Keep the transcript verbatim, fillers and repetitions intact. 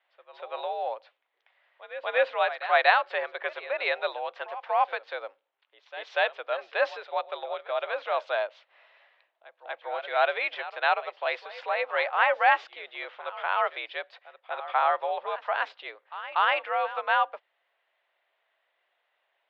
to the Lord. When the Israelites cried out to him because of Midian, the Lord sent a prophet to them. He said to them, "This is what the Lord God of Israel says. I brought you out of Egypt and out of the place of slavery. I rescued you from the power of Egypt and the power of all who oppressed you. I drove them out before